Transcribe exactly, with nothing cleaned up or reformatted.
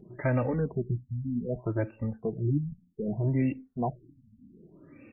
Keine unnötigen Handy erst versetzen, statt Lieben, der Handy noch.